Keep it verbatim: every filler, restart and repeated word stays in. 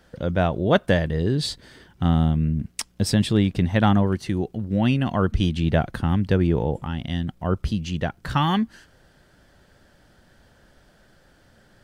about what that is, um, essentially you can head on over to woin R P G dot com, W O I N R P G dot com.